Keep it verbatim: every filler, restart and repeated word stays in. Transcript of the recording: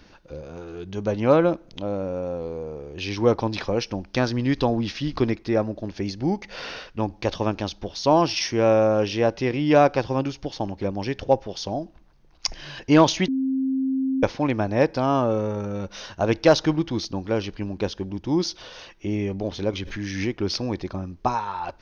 euh, de bagnole. Euh, j'ai joué à Candy Crush, donc quinze minutes en Wi-Fi connecté à mon compte Facebook, donc quatre-vingt-quinze pour cent. Je suis à, j'ai atterri à quatre-vingt-douze pour cent, donc il a mangé trois pour cent. Et ensuite à fond les manettes hein, euh, avec casque Bluetooth. Donc là j'ai pris mon casque Bluetooth et bon c'est là que j'ai pu juger que le son était quand même pas